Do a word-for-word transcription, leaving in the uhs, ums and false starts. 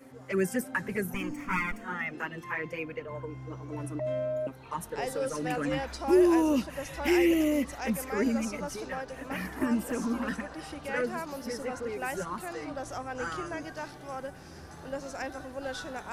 It was just because the entire time, that entire day, we did all the, all the ones on the hospital. Also, so es wäre sehr toll, also ich finde das toll allgemein, dass sowas für Leute gemacht worden ist, die nicht wirklich viel Geld haben und sich sowas nicht leisten können, so dass auch an die Kinder gedacht wurde und das ist einfach ein wunderschöner